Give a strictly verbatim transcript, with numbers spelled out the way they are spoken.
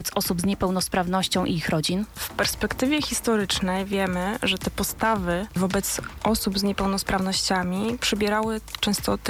osób z niepełnosprawnością i ich rodzin? W perspektywie historycznej wiemy, że te postawy wobec osób z niepełnosprawnościami przybierały często te